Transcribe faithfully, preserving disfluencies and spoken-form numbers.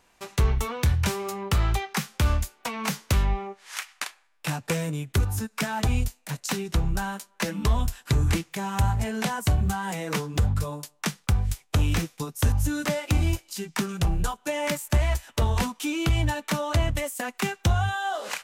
壁にぶつかり立ち止まっても振り返らず前を向こう。一歩ずつでいい自分のペースで大きな声で叫ぼう。